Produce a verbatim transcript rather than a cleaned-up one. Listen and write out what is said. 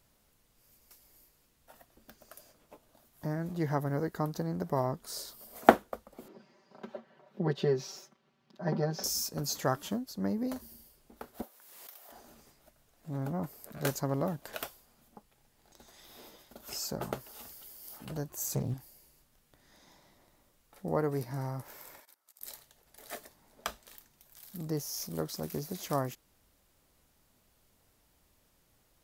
And you have another content in the box, which is, I guess, instructions, maybe? I don't know. Let's have a look. So, let's see. What do we have? This looks like it's the charge.